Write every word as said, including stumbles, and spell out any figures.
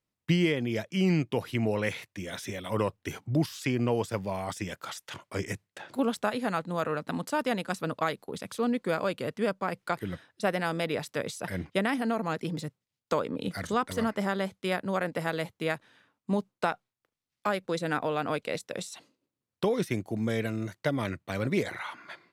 pieniä intohimolehtiä siellä odotti bussiin nousevaa asiakasta. Ai että. Kuulostaa ihanalta nuoruudelta, mutta sä oot Jani kasvanut aikuiseksi. Sulla on nykyään oikea työpaikka. Kyllä. Sä et enää ole mediassa töissä. En. Ja näinhän normaalit ihmiset toimii. Lapsena tehdään lehtiä, nuoren tehdään lehtiä, mutta aikuisena ollaan oikeissa töissä. Toisin kuin meidän tämän päivän vieraamme.